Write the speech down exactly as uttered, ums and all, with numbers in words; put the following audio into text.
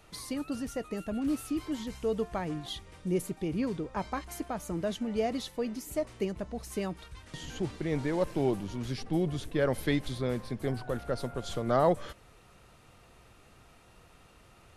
duzentos e setenta municípios de todo o país. Nesse período, a participação das mulheres foi de setenta por cento. Isso surpreendeu a todos. Os estudos que eram feitos antes em termos de qualificação profissional